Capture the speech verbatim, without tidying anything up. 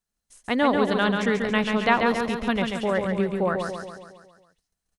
I know it was an untruth, and I shall doubtless be punished for it in due course.